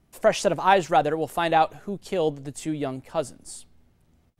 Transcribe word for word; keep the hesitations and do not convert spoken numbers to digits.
fresh set of eyes, rather, will find out who killed the two young cousins.